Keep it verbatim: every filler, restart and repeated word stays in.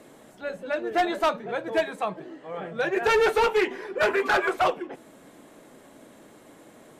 Let, let me tell you something. Let me tell you something. All right. Let me tell you something. Let me tell you something.